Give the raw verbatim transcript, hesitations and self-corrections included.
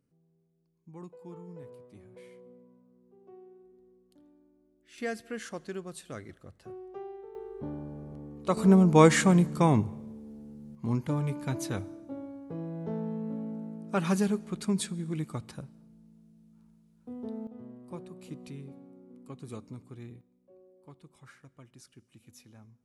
বড় করুণ এক ইতিহাস। সে আজ প্রায় সতেরো বছর আগের কথা। তখন আমার বয়স অনেক কম, মনটা অনেক কাঁচা, আর হাজার হোক প্রথম ছবি বলে কথা। কত খেটে, কত যত্ন করে, কত খসড়া পাল্টে স্ক্রিপ্ট লিখেছিলাম।